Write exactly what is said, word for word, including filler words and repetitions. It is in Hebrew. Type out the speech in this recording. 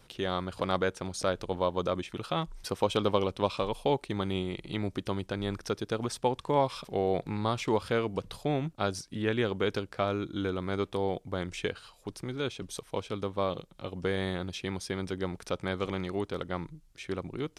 כי המכונה בעצם עושה את רוב העבודה בשבילך. בסופו של דבר לטווח הרחוק, אם אני, אם הוא פתאום מתעניין קצת יותר בספורט כוח, או משהו אחר בתחום, אז יהיה לי הרבה יותר קל ללמד אותו בהמשך. חוץ מזה שבסופו של דבר, הרבה אנשים עושים את זה גם קצת מעבר לנראות, אלא גם בשביל הבריאות.